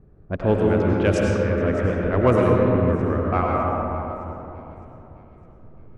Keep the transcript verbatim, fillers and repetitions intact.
I told him as majestically as I could. I wasn't in the mood for a bow.